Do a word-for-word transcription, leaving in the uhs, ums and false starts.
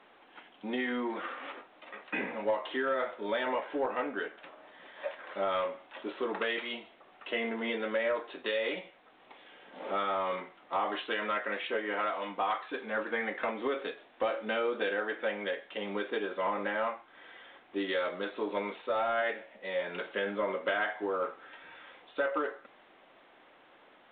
new Wakira Llama four hundred. Um, this little baby came to me in the mail today. Um, obviously I'm not going to show you how to unbox it and everything that comes with it, but know that everything that came with it is on now. The uh, missiles on the side and the fins on the back were separate.